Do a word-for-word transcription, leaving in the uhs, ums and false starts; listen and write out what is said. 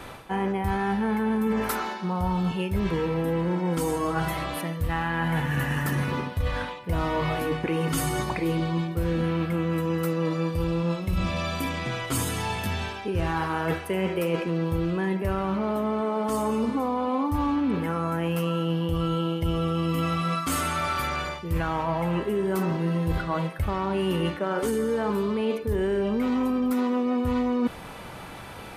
นะมองเห็นบัวสลายลอยปริมริมบึงอยากจะเด็ดมาดมหอมหน่อยลองเอื้อมมือค่อยๆก็เอื้อมไม่ถึง